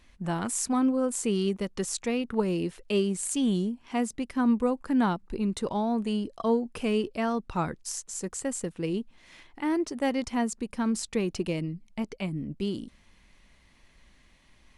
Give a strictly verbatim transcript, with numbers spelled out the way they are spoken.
Thus, one will see that the straight wave A C has become broken up into all the O K L parts successively, and that it has become straight again at N B.